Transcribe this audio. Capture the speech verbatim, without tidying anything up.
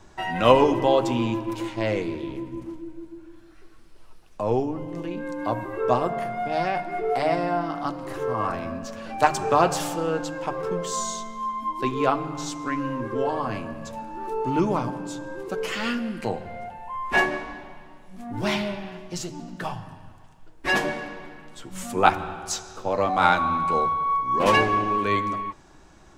Nobody came. Only a bugbear air unkind, that Budford papoose, the young spring wind, blew out the candle. Where is it gone? To flat Coromandel, rolling